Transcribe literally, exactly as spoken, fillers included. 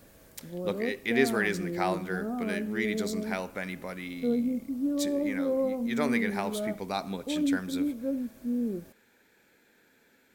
look, it, it is where it is in the calendar, but it really doesn't help anybody to, you know, you, you don't think it helps people that much in terms of